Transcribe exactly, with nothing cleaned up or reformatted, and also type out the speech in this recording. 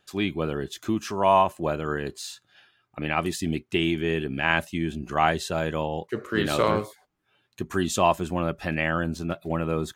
league, whether it's Kucherov, whether it's, I mean, obviously McDavid and Matthews and Draisaitl. Kaprizov. You know, Kaprizov is one of the Panarins and one of those